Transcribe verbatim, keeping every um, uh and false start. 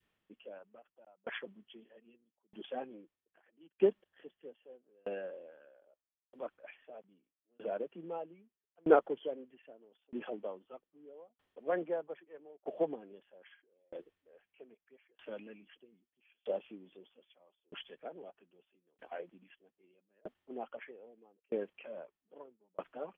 كبقطع بشرب الجزائريين كردستاني تحديد كرت خصوصا طبق حسابي وزارة المالي أنا كردستاني ديسان وصلي هالدا وزاق بيوا رنجا باش إمو كخمان يساش كمك بيش يسار لليشتي ساسي وزوسا شاوس وشتكان وعطي دوسي عادي ليش نتيجة مناقشة أمام كبرون بقطع